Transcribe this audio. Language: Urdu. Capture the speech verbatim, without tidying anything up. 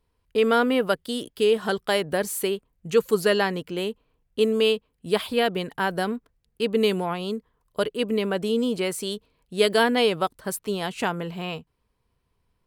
امام وکیع کے حلقہ درس سے جو فضلاء نکلے ان میں یحییٰ بن آدم، ابن معین اور ابن مدینی جیسی یگانہ وقت ہستیاں شامل ہیں۔